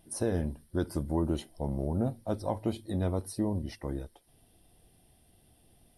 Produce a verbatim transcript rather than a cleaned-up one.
Zellen wird sowohl durch Hormone als auch durch Innervation gesteuert.